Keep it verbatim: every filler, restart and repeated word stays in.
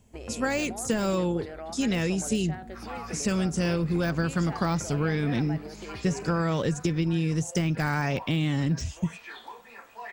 Right. So, you know, you see so-and-so, whoever from across the room, and this girl is giving you the stank eye, and